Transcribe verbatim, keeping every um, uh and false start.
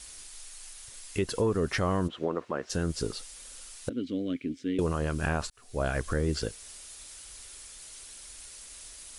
Its odor charms one of my senses. That is all I can say when I am asked why I praise it.